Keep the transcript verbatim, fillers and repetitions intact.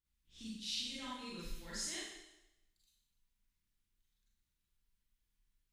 He cheated on me with Forsen?